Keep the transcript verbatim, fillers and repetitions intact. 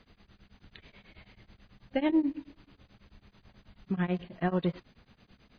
Then my eldest